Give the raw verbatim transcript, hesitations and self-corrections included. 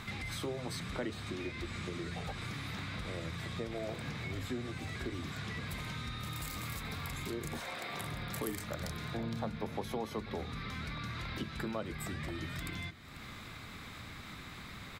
負傷もしっかりしているということで、えー、とても二重にびっくりです。でこれですかね、ちゃんと保証書とピックまでついているという